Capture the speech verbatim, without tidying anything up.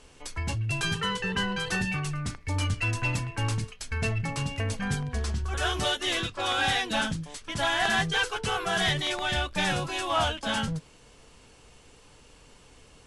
Odongo dil koenga itaera chako tomare ni woyo ke ugi Walter